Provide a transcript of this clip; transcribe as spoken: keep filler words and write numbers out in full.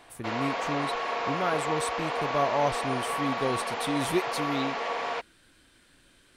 for the neutrals. We might as well speak about Arsenal's three goals to two's victory